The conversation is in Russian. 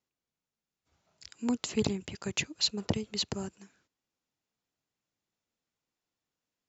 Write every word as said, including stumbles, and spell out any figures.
мультфильм пикачу смотреть бесплатно